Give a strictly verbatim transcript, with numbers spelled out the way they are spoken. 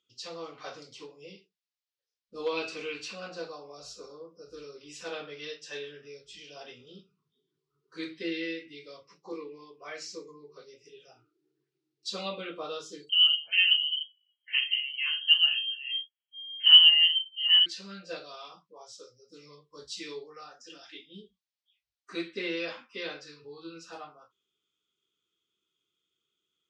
이 청함을 받은 경우에 너와 저를 청한 자가 와서 너더러 이 사람에게 자리를 내어 주리라 하리니 그때에 네가 부끄러워 말 속으로 가게 되리라. 청함을 받았을 때 청한 자가 와서 너더러 어찌어 올라앉으라 하리니 그때에 함께 앉은 모든 사람은